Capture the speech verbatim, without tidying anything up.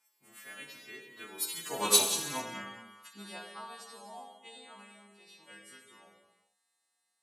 Vous ferez kiffer de vos skis pour votre lendemain. Il y a un restaurant et un magasin de station. Exactement.